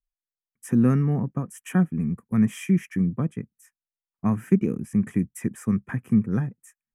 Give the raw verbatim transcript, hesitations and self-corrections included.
To learn more about traveling on a shoestring budget, our videos include tips on packing light